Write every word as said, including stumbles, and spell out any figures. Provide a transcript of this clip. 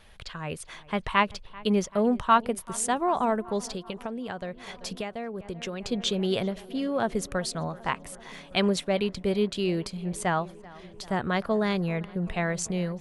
ties, had packed in his own pockets the several articles taken from the other, together with the jointed jimmy and a few of his personal effects, and was ready to bid adieu to himself, to that Michael Lanyard whom Paris knew.